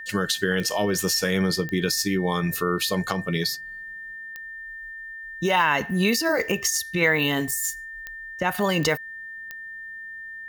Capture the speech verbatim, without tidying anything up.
customer experience always the same as a B two C one for some companies? Yeah, user experience definitely different